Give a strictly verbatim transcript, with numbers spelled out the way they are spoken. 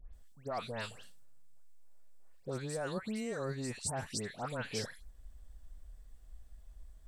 drop down. So is he got rookie year or is he past year? I'm not sure.